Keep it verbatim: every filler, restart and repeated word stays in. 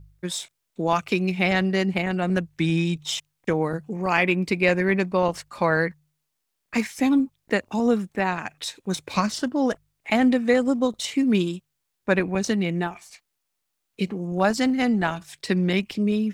walking hand in hand on the beach or riding together in a golf cart. I found that all of that was possible and available to me, but it wasn't enough. It wasn't enough to make me